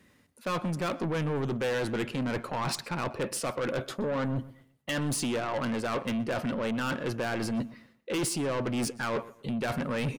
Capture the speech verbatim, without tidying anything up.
The Falcons got the win over the Bears, but it came at a cost. Kyle Pitts suffered a torn M C L and is out indefinitely. Not as bad as an A C L, but he's out indefinitely.